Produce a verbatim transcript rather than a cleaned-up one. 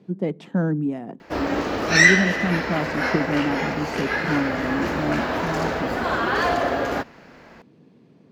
that term yet. And you're going to come across some kids that are not going to be safe.